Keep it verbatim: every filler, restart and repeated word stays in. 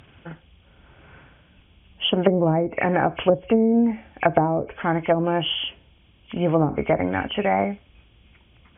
shedding light and uplifting about chronic illness, you will not be getting that today.